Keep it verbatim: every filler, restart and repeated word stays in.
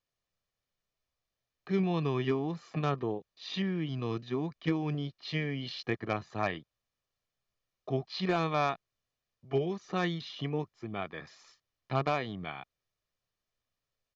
雲の様子など周囲の状況に注意してください。こちらは防災下妻です。ただいま。